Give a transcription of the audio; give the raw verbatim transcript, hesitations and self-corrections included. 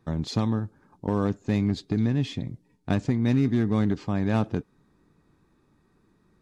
in summer, or are things diminishing? I think many of you are going to find out that